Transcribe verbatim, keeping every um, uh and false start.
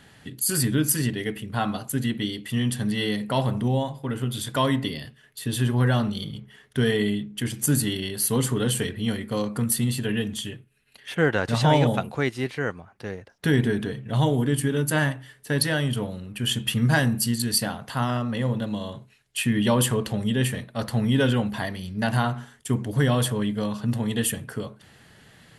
自己对自己的一个评判吧，自己比平均成绩高很多，或者说只是高一点，其实就会让你对就是自己所处的水平有一个更清晰的认知。是的，就然像一个反后馈机制嘛，对的。对对对，然后我就觉得在在这样一种就是评判机制下，它没有那么去要求统一的选呃统一的这种排名，那它就不会要求一个很统一的选课。